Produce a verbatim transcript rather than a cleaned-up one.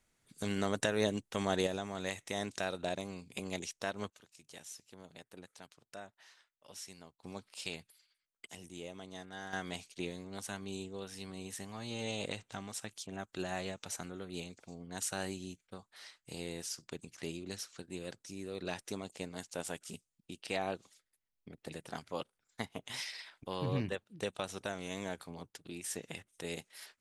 No me tardaría- tomaría la molestia en tardar en, en alistarme porque ya sé que me voy a teletransportar. O si no, como que el día de mañana me escriben unos amigos y me dicen, oye, estamos aquí en la playa pasándolo bien con un asadito, eh, súper increíble, súper divertido, lástima que no estás aquí. ¿Y qué hago? Me teletransporto. O Ujú. de, de paso también, a como tú dices, este.